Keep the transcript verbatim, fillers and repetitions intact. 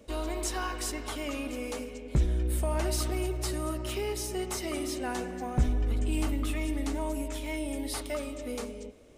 You're intoxicated, fall asleep to a kiss that tastes like wine, but even dreaming, no, you can't escape it.